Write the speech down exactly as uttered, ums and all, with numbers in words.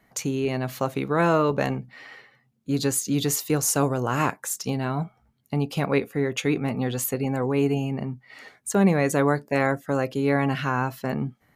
tea and a fluffy robe, and you just, you just feel so relaxed, you know, and you can't wait for your treatment, and you're just sitting there waiting. And so anyways, I worked there for like a year and a half, and